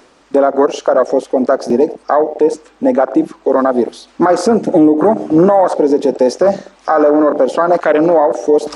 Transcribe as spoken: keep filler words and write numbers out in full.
de la Gorj, care au fost contacți direct, au test negativ coronavirus. Mai sunt în lucru nouăsprezece teste ale unor persoane care nu au fost